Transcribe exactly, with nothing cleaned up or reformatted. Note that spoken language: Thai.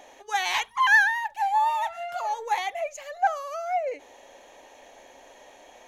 แหวนมาแกขอแหวนให้ฉันเลย